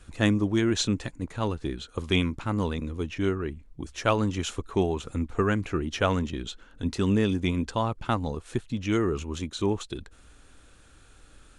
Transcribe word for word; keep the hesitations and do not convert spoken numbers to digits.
came the wearisome technicalities of the impanelling of a jury, with challenges for cause and peremptory challenges until nearly the entire panel of fifty jurors was exhausted.